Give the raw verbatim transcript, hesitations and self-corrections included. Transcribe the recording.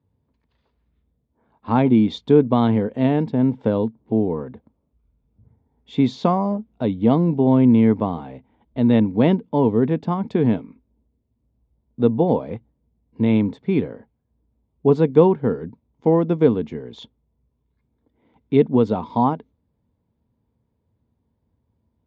Heidi stood by her aunt and felt bored. She saw a young boy nearby and then went over to talk to him. The boy, named Peter, was a goatherd for the villagers. It was a hot